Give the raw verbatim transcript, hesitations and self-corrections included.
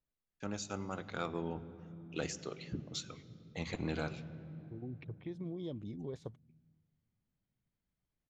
han marcado la historia, o sea, en general. Uy, creo que es muy ambiguo esa.